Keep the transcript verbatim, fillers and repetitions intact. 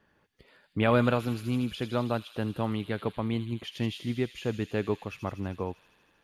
"Miałem razem z nimi przeglądać ten tomik jako pamiętnik szczęśliwie przebytego koszmarnego